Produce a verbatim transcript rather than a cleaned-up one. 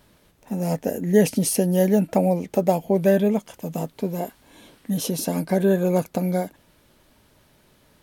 Тада лестница нелен таңол тада худайрылык тада туда лестница карьералыктанга